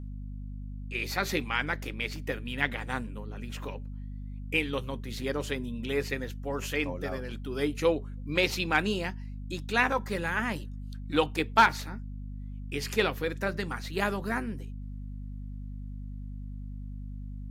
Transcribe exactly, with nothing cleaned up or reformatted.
esa semana que Messi termina ganando la Leagues Cup, en los noticieros en inglés, en Sports Center, Hola. en el Today Show, Messi manía, y claro que la hay. Lo que pasa es que la oferta es demasiado grande.